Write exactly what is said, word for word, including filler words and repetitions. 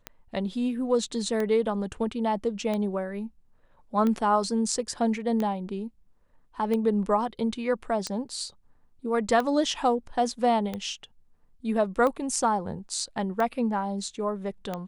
and he who was deserted on the twenty-ninth of January, one thousand six hundred ninety, having been brought into your presence, your devilish hope has vanished. You have broken silence and recognized your victim.